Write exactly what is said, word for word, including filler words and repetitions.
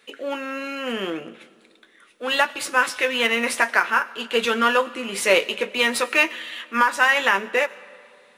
un, un lápiz más que viene en esta caja y que yo no lo utilicé y que pienso que más adelante